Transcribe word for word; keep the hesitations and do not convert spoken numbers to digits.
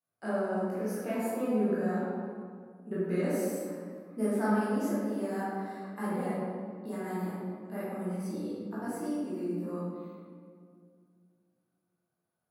Eee, terus cast-nya juga the best, dan selama ini setiap ada yang nanya rekomendasi apa sih gitu-gitu